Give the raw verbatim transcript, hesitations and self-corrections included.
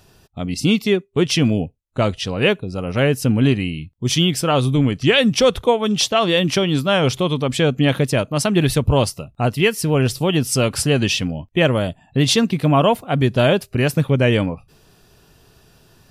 Объясните, почему? Как человек заражается малярией? Ученик сразу думает: я ничего такого не читал, я ничего не знаю, что тут вообще от меня хотят. На самом деле все просто. Ответ всего лишь сводится к следующему. Первое. Личинки комаров обитают в пресных водоемах.